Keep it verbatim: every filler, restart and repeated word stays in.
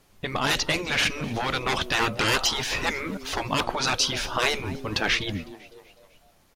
Im Altenglischen wurde noch der Dativ "him" vom Akkusativ "heim" unterschieden.